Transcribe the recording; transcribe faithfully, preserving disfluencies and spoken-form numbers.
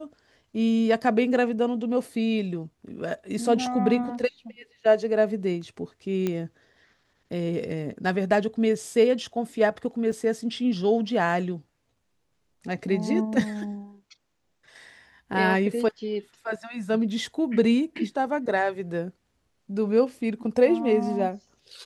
e acabei engravidando do meu filho. E só descobri com três Nossa. meses já de gravidez, porque, é, é, na verdade, eu comecei a desconfiar porque eu comecei a sentir enjoo de alho. Acredita? Hum, eu Aí foi acredito. fazer um exame e descobri que estava grávida do meu filho, com três meses já. Nossa.